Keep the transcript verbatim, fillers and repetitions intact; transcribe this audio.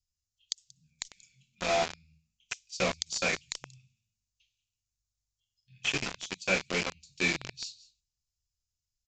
Um, so I'm going to save the file. It shouldn't actually take very long to do this.